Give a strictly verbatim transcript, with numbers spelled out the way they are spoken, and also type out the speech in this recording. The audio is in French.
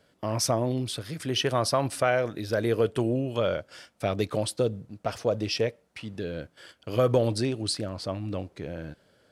ensemble, se réfléchir ensemble, faire les allers-retours, euh, faire des constats parfois d'échecs, puis de rebondir aussi ensemble. Donc, euh,